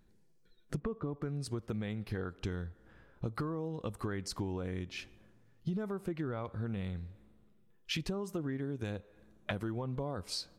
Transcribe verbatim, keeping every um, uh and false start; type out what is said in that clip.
The book opens with the main character, a girl of grade school age. You never figure out her name. She tells the reader that everyone barfs,